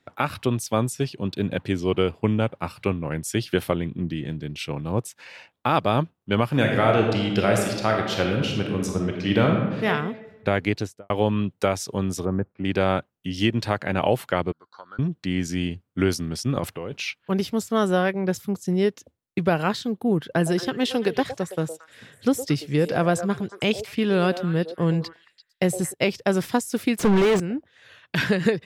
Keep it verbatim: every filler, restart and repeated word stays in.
achtundzwanzig und in Episode hundertachtundneunzig. Wir verlinken die in den Shownotes. Aber wir machen ja gerade die dreißig-Tage-Challenge mit unseren Mitgliedern. Ja. Da geht es darum, dass unsere Mitglieder jeden Tag eine Aufgabe bekommen, die sie lösen müssen auf Deutsch. Und ich muss mal sagen, das funktioniert überraschend gut. Also ich habe mir schon gedacht, dass das lustig wird, aber es machen echt viele Leute mit und es ist echt, also fast zu viel zum Lesen.